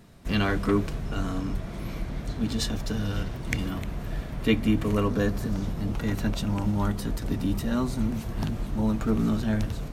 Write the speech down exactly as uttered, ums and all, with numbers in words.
In our group, um, we just have to, you know, dig deep a little bit and, and pay attention a little more to, to the details, and, and we'll improve in those areas.